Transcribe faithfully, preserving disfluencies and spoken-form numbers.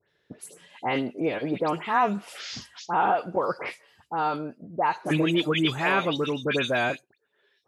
and you know you don't have uh, work. Um, that's when you, when you have a little bit of that,